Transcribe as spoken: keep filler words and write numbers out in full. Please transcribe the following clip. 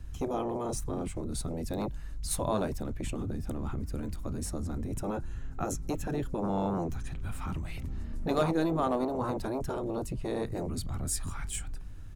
که برنامه است و شما دوستان میتونین سوال ایتونه، پیشنهاد ایتونه و همینطور انتقادهای سازنده ایتونه از این طریق با ما منتقل بفرمایید. نگاهی داریم به عناوین مهمترین تحولاتی که امروز بررسی خواهد شد.